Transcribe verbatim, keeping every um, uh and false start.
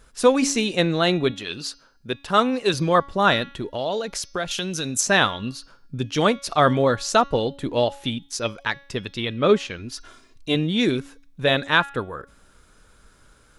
So we see in languages, the tongue is more pliant to all expressions and sounds, the joints are more supple to all feats of activity and motions, in youth than afterward.